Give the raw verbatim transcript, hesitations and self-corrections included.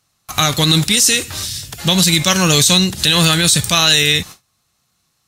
a cuando empiece, vamos a equiparnos lo que son. Tenemos de amigos espada de